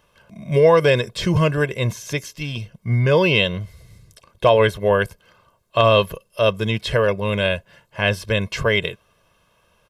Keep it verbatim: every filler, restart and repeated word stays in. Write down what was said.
more than two hundred sixty million dollars worth of, of the new Terra Luna has been traded.